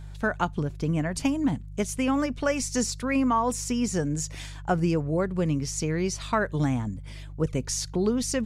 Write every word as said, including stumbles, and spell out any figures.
for uplifting entertainment. It's the only place to stream all seasons of the award-winning series Heartland with exclusive